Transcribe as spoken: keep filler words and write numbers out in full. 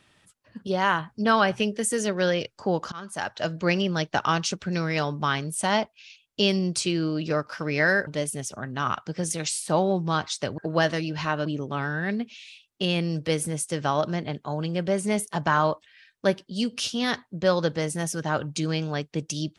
Yeah, no, I think this is a really cool concept of bringing like the entrepreneurial mindset into your career, business or not, because there's so much that whether you have a, we learn in business development and owning a business about like, you can't build a business without doing like the deep